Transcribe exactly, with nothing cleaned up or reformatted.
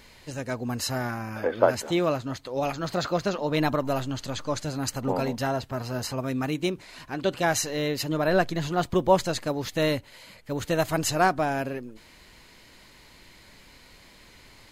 Des de que comença l'estiu a les nostres, o a les nostres costes o ben a prop de les nostres costes han estat localitzades per Salvament Marítim. En tot cas, eh, senyor Varela, quines són les propostes que vostè, que vostè defensarà per...